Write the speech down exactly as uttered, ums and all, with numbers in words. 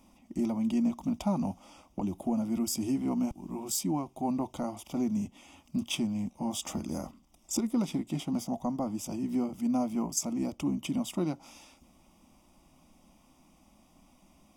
ila wengine kumi na tano walikuwa na virusi hivyo wameruhusiwa kuondoka hospitalini nchini Australia. Serikali ya shirikisho imesema kwamba visa hivyo vinavyosalia tu nchini Australia